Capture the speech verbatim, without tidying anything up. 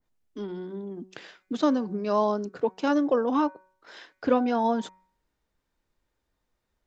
음. 우선은 그러면 그렇게 하는 걸로 하고 그러면